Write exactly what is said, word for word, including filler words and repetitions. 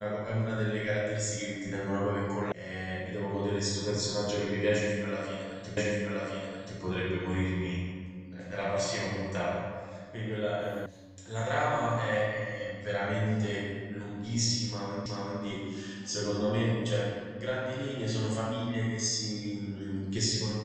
È una delle caratteristiche che ti tengono proprio incollato e mi devo godere questo personaggio che mi piace fino alla fine, perché, fino alla fine, perché potrebbe morirmi nella prossima puntata. Quindi quella è una... La trama è, è veramente lunghissima, quindi secondo me, cioè, grandi linee sono famiglie che si, che si conoscono